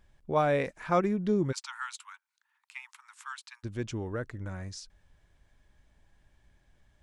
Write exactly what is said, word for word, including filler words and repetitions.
"Why, how do you do, Mister Hurstwood?" came from the first individual recognized.